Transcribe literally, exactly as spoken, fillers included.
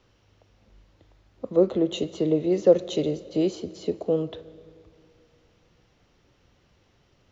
выключи телевизор через десять секунд